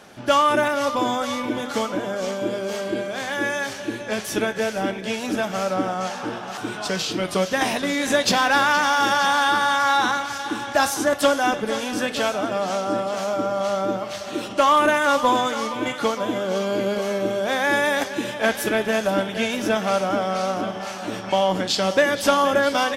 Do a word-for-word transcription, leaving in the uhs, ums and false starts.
داره بایم میکنه عطر دلانگیز حرم، چشم تو دهلیز کرم، دست تو لبریز کرم. داره بایم میکنه عطر دلانگیز حرم، ماه شب تار من